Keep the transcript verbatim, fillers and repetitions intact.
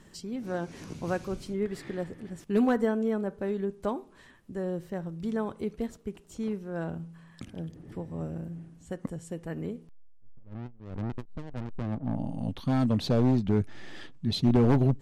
On va continuer puisque la, la, le mois dernier, on n'a pas eu le temps de faire bilan et perspective euh, pour euh, cette, cette année. On est en, en train, dans le service, de, d'essayer de regrouper